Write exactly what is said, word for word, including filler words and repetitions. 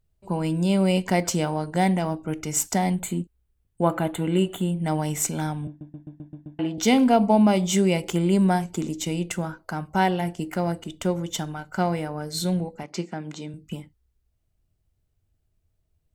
kwa wenyewe kati ya Waganda wa Protestanti, Wakatoliki na Waislamu. Alijenga boma juu ya kilima kilichoitwa Kampala, kikawa kitovu cha makao ya wazungu katika mji mpya.